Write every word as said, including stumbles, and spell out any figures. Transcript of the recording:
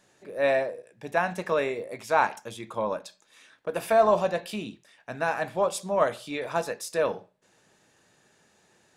uh, pedantically exact, as you call it. But the fellow had a key, and that, and what's more, he has it still.